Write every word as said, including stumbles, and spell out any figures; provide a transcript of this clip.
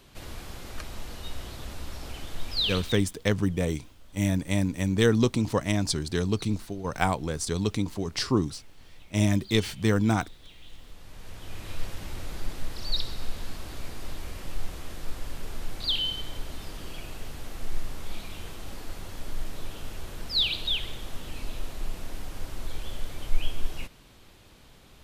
They're faced every day, and, and, and they're looking for answers. They're looking for outlets. They're looking for truth. And if they're not